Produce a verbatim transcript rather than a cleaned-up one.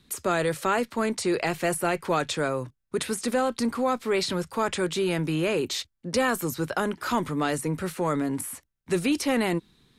Spyder five point two F S I Quattro, which was developed in cooperation with Quattro GmbH, dazzles with uncompromising performance. The V ten engine